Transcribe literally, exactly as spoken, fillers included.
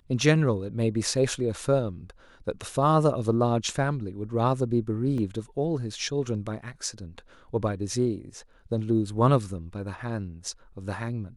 In general, it may be safely affirmed that the father of a large family would rather be bereaved of all his children by accident or by disease than lose one of them by the hands of the hangman.